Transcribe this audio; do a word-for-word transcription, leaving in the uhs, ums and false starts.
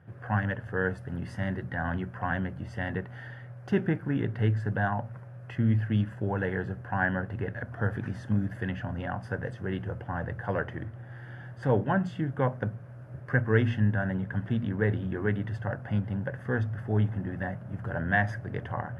You prime it first, then you sand it down. You prime it, you sand it. Typically it takes about two, three, four layers of primer to get a perfectly smooth finish on the outside that's ready to apply the color to. So once you've got the preparation done and you're completely ready, you're ready to start painting. But first, before you can do that, you've got to mask the guitar.